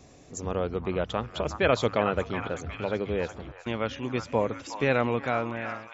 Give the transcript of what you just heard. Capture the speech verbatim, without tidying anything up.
zmarłego biegacza. Trzeba wspierać lokalne takie imprezy, dlatego tu jestem. Ponieważ lubię sport, wspieram lokalne